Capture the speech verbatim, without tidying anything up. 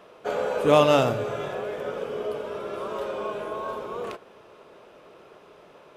主要呢。